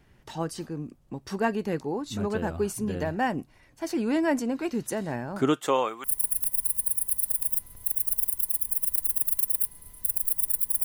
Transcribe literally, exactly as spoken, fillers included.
더 지금 뭐 부각이 되고 주목을 맞아요. 받고 있습니다만 네. 사실 유행한 지는 꽤 됐잖아요. 그렇죠.